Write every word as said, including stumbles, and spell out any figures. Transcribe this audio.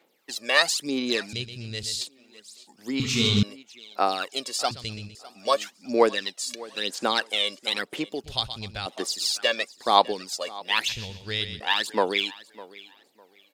is mass media making this region uh, into something much more than it's than it's not, and, and are people talking about the systemic problems like national grid, asthma rate,